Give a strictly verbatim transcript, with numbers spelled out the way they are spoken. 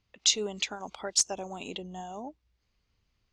two internal parts that I want you to know.